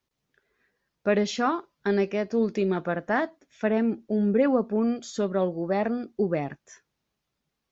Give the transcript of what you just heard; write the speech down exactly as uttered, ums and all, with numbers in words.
Per això, en aquest últim apartat farem un breu apunt sobre el govern obert.